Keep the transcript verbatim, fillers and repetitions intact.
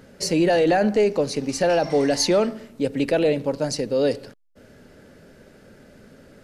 Seguir adelante, concientizar a la población y explicarle la importancia de todo esto.